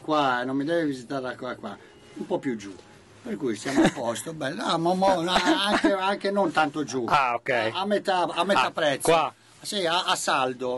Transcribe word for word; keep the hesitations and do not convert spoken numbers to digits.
Qua non mi deve visitare qua qua, un po' più giù. Per cui siamo a posto, bello. Ah, mo, mo, anche, anche non tanto giù. Ah, ok. A, a metà, a metà ah, prezzo. Qua. Sì, a, a saldo.